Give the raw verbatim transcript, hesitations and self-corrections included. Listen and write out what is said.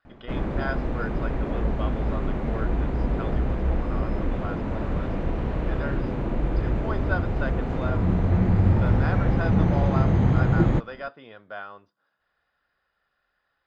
The game pass where it's like the little bubbles on the court that tells you what's going on when the last play was. And there's two point seven seconds left. The Mavericks have the ball out from timeout, so they got the inbounds.